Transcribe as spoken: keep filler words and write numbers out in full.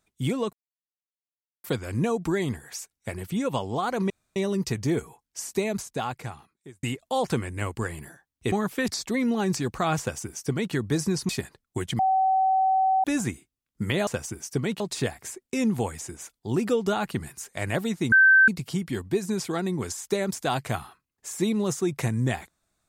You look for the no-brainers. And if you have a lot of mailing to do, Stamps dot com is the ultimate no-brainer. It more fit streamlines your processes to make your business efficient, which busy. Mail processes to make checks, invoices, legal documents, and everything you need to keep your business running with Stamps dot com. Seamlessly connect